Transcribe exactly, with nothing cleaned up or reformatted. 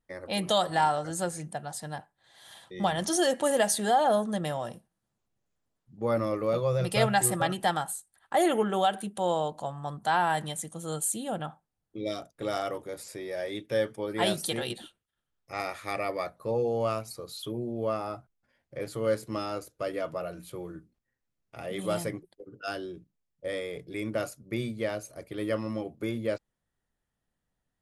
En Hércules. todos lados, esa es internacional. Bueno, Sí. entonces después de la ciudad, ¿a dónde me voy? Bueno, luego de Me queda la una ciudad, semanita más. ¿Hay algún lugar tipo con montañas y cosas así o no? la- claro que sí, ahí te Ahí podrías quiero ir ir. a Jarabacoa, Sosúa, eso es más para allá, para el sur. Ahí vas a Bien. encontrar eh, lindas villas, aquí le llamamos villas